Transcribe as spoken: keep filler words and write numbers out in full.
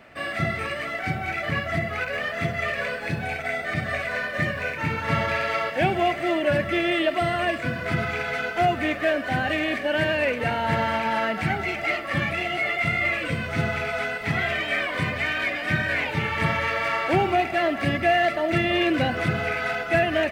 Eu vou por aqui abaixo, ouvi cantar e parei. Ai, ouvi cantar e parei. Uma cantiga tão linda.